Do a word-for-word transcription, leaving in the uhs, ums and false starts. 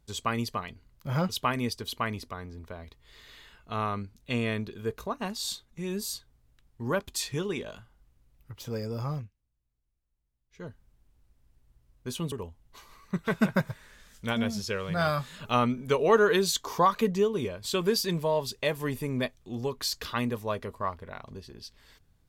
It's a spiny spine. Uh-huh. The spiniest of spiny spines, in fact. Um, and the class is Reptilia. Reptilia the Hun. Sure. This one's brutal. Not necessarily. No. no. Um, the order is Crocodilia. So this involves everything that looks kind of like a crocodile. This is